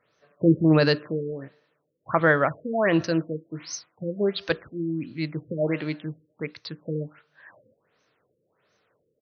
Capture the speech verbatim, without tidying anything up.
thinking whether to cover Russia in terms of this coverage, but we, we decided we just stick to sort of